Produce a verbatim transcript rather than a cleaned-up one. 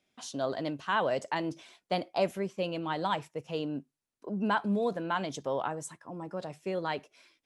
professional and empowered. And then everything in my life became ma- more than manageable. I was like, oh my God, I feel like